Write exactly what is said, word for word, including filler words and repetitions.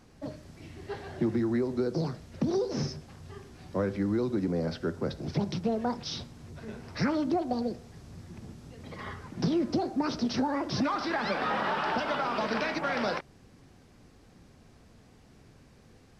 You'll be real good? Yeah, please. All right, if you're real good, you may ask her a question. Thank you very much. How you doing, baby? Do you take Master Charge? No, she doesn't. Take a bow, Bobby. Thank you very much.